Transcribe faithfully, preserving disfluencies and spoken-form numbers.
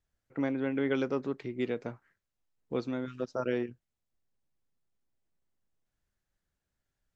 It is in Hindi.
मैनेजमेंट भी कर लेता तो ठीक ही रहता। उसमें भी मतलब सारे।